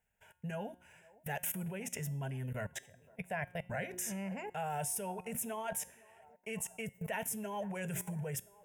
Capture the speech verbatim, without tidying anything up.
No, that food waste is money in the garbage can. Exactly. Right? Mm-hmm. Uh, so it's not, it's, it, that's not where the food waste